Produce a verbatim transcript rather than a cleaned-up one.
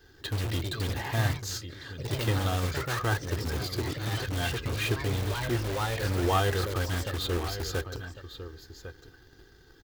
to the to enhance the Cayman Islands' attractiveness to the international shipping industry and wider financial services sector.